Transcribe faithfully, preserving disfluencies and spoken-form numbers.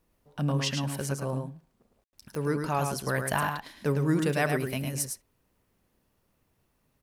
emotional, physical. The root cause is where it's at. The root of everything is